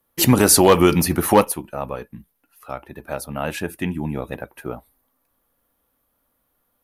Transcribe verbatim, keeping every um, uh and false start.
In welchem Ressort würden Sie bevorzugt arbeiten?, fragte der Personalchef den Junior-Redakteur.